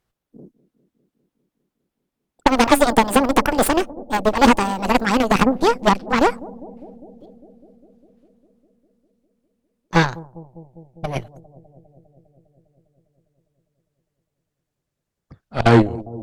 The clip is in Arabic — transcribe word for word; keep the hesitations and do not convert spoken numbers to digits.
انا ده قصدي، انت النظام ان انت كل سنه آه، بيبقى لها ت- مجالات معينه يدخلوك فيها بيعرفوك عليها. اه تمام. ايوه